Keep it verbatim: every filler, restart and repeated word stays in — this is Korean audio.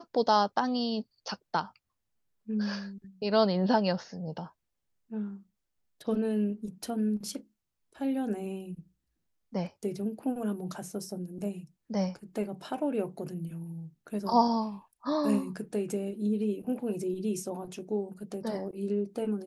생각보다 땅이 작다. 음, 이런 인상이었습니다. 아, 저는 이천십팔 년에 네, 그때 이제 홍콩을 한번 갔었었는데 네. 그때가 팔월이었거든요. 그래서 아, 네, 그때 이제 일이 홍콩에 이제 일이 있어가지고 그때 네. 저 일 때문에